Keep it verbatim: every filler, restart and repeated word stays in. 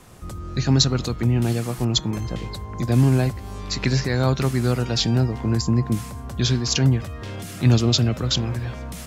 Déjame saber tu opinión allá abajo en los comentarios y dame un like si quieres que haga otro video relacionado con este enigma. Yo soy The Stranger y nos vemos en el próximo video.